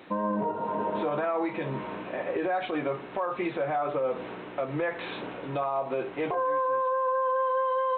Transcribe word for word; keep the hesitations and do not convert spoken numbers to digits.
So now we can, it actually, the Farfisa has a, a mix knob that introduces